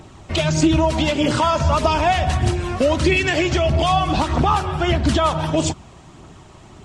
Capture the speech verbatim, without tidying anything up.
कैसीरों की यही खास अदा है, होती नहीं जो कौम हक बात पे यकजा उस